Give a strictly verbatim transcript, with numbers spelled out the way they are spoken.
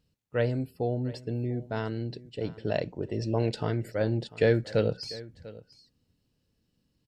Graham formed the new band Jake Leg with his longtime friend Joe Tullos.